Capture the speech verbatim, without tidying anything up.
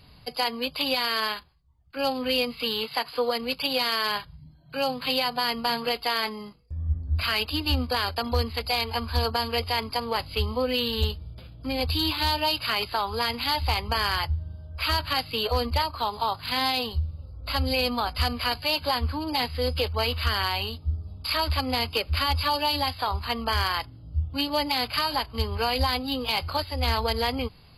อาจารย์วิทยาโรงเรียนศรีศักดิ์สุวรรณวิทยาโรงพยาบาลบางระจันขายที่ดินเปล่าตำบลสะแจงอำเภอบางระจันจังหวัดสิงห์บุรีเนื้อที่ห้าไร่ขายสองล้านห้าแสนบาทค่าภาษีโอนเจ้าของออกให้ทำเลเหมาะทำคาเฟ่กลางทุ่งนาซื้อเก็บไว้ขายเช่าทำนาเก็บค่าเช่าไร่ละ สองพัน บาทวิวนาข้าวหลักหนึ่งร้อยล้านยิงแอดโฆษณาวันละหนึ่ง